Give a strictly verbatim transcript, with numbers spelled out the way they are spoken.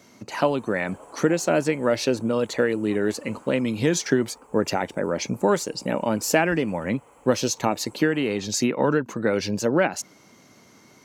telegram criticizing Russia's military leaders and claiming his troops were attacked by Russian forces. Now, on Saturday morning, Russia's top security agency ordered Prigozhin's arrest.